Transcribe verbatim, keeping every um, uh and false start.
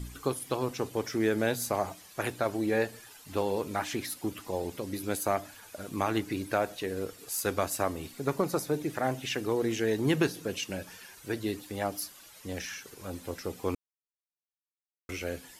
všetko z toho, čo počujeme, sa pretavuje do našich skutkov. To by sme sa mali pýtať seba samých. Dokonca svätý František hovorí, že je nebezpečné vedieť viac, než len to, čo koná, že